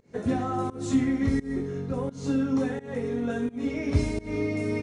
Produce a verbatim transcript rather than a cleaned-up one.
跳起都是为了你。